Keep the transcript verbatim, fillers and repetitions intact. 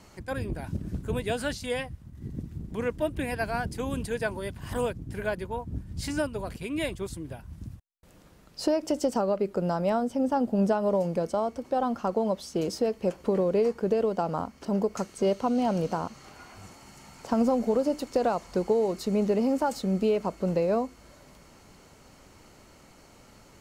떨어집니다. 그러면 여섯 시에 물을 펌핑에다가 저온 저장고에 바로 들어가지고 신선도가 굉장히 좋습니다. 수액 채취 작업이 끝나면 생산 공장으로 옮겨져 특별한 가공 없이 수액 백 퍼센트를 그대로 담아 전국 각지에 판매합니다. 장성 고르쇠 축제를 앞두고 주민들이 행사 준비에 바쁜데요.